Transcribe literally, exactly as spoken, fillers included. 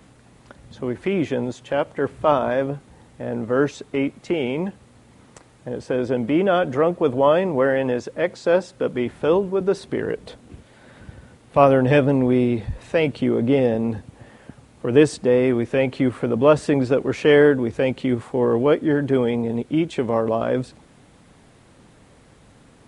So Ephesians chapter five and verse eighteen, and it says, "And be not drunk with wine, wherein is excess, but be filled with the Spirit." Father in heaven, we thank you again for this day. We thank you for the blessings that were shared. We thank you for what you're doing in each of our lives.